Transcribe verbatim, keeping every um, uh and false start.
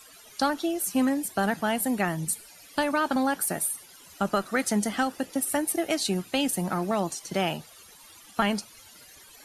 Donkeys, Humans, Butterflies, and Guns by Robin Alexis, a book written to help with the sensitive issue facing our world today. Find